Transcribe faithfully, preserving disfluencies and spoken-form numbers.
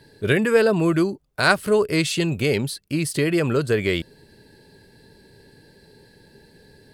రెండువేల మూడు Afro Asian games ఈ స్టేడియంలో జరిగాయి.